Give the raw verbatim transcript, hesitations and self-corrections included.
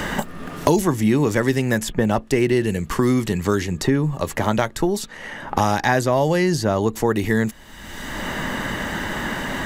overview of everything that's been updated and improved in version two of Condoc Tools. Uh, as always, uh, look forward to hearing